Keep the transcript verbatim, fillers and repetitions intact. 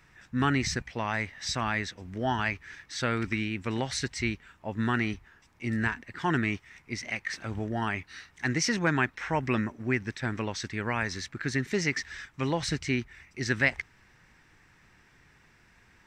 money supply size of y, so the velocity of money in that economy is x over y. And this is where my problem with the term velocity arises, because in physics, velocity is a vector.